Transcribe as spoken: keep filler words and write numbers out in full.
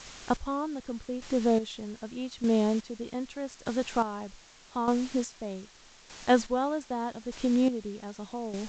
Upon the complete devotion of each man to the interest of the tribe hung his fate, as well as that of the community as a whole.